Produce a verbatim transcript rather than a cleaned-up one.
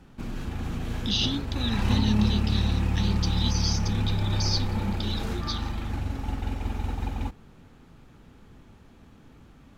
Jean-Paul Vallabrega a été résistant durant la Seconde Guerre mondiale.